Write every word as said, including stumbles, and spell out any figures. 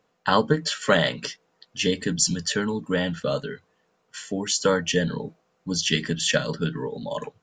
Albert Frank, Jacob's maternal grandfather, a four-star general, was Jacob's childhood role model.